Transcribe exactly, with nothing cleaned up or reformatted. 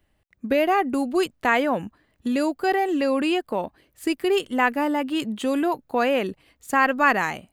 ᱵᱮᱲᱟ ᱰᱩᱵᱩᱡ ᱛᱟᱭᱚᱢ ᱞᱟᱹᱣᱠᱟᱹ ᱨᱮᱱ ᱞᱟᱹᱣᱲᱤᱭᱟᱹ ᱠᱚ ᱥᱤᱠᱲᱤᱡ ᱞᱟᱜᱟ ᱞᱟᱹᱜᱤᱫ ᱡᱳᱞᱳᱜ ᱠᱚᱭᱮᱞ ᱥᱟᱨᱵᱟᱨ ᱟᱭ ᱾